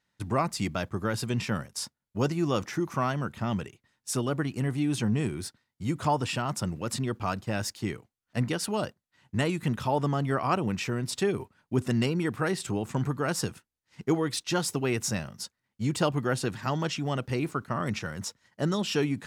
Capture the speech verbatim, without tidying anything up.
It's brought to you by Progressive Insurance. Whether you love true crime or comedy, celebrity interviews or news, you call the shots on what's in your podcast queue. And guess what? Now you can call them on your auto insurance too with the Name Your Price tool from Progressive. It works just the way it sounds. You tell Progressive how much you want to pay for car insurance, and they'll show you